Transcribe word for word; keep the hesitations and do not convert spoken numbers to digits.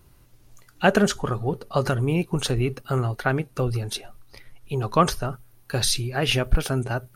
Ha transcorregut el termini concedit en el tràmit d'audiència i no consta que s'hi haja presentat